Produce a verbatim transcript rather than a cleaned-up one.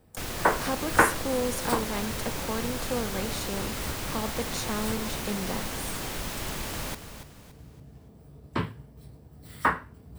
Public schools are ranked according to a ratio called the Challenge Index.